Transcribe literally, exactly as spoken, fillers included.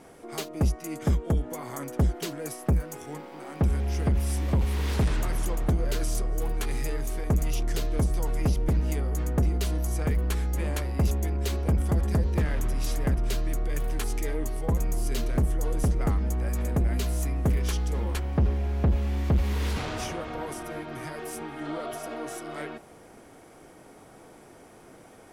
hab ich die Oberhand. Du lässt in den Runden andere Tracks laufen, als ob du es ohne Hilfe nicht könntest. Doch ich bin hier, um dir zu zeigen, wer ich bin. Dein Vater, der dich lehrt, wie Battles gewonnen sind. Dein Flow ist lahm, deine Lines sind gestorben. Ich rap aus dem Herzen, du rappst aus allen.